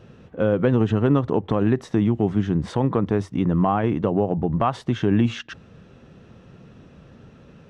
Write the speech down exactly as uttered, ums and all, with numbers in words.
Äh, wenn ihr euch erinnert, ob der letzte Eurovision Song Contest in Mai, da war eine bombastische Licht